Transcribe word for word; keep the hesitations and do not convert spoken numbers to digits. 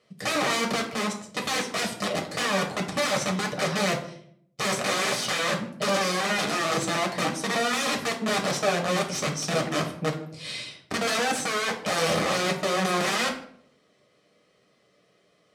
Kræveunderkast, det er faktisk ofte, at kræver grupperer sig lidt og har deres eget show, eller eget snakker. Så det er rigtig fedt med, at der står en oversættelse af den offentlig. På den anden side er jeg